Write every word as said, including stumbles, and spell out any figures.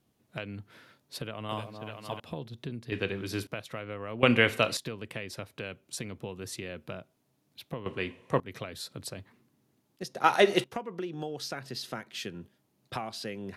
and said it on our, said it on our pod, didn't he, that it was his best drive ever. I wonder if that's still the case after Singapore this year, but it's probably probably close, I'd say. It's, uh, it's probably more satisfaction passing